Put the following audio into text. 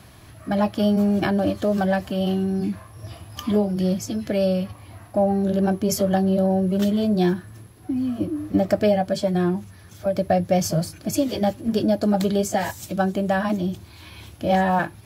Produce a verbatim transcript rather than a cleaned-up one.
malaking ano ito, malaking lugi. Siyempre, kung limang piso lang yung binili niya, eh, nagkapera pa siya ng forty-five pesos. Kasi hindi, na, hindi niya ito mabili sa ibang tindahan eh. Kaya,